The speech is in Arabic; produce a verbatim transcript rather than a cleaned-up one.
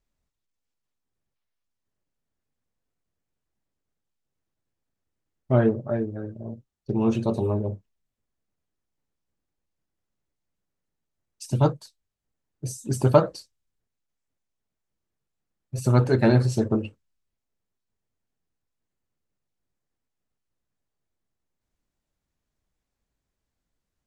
ايوه ايوه ايوه، التكنولوجيا بتاعت الموضوع. استفدت. اس- استفدت. استفدت كان إيه في السيكولوجي؟